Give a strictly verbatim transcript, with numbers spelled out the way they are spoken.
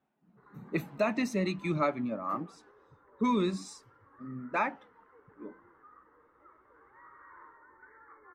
If that is Eric you have in your arms, who is that?